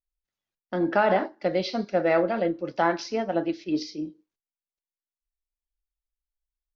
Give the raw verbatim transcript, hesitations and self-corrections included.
Encara que deixa entreveure la importància de l'edifici.